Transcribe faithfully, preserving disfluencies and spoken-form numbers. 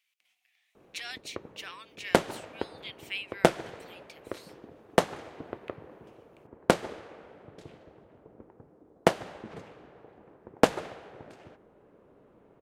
Judge John Jones ruled in favor of the plaintiffs.